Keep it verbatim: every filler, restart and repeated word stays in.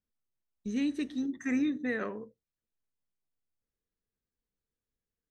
Gente, que incrível!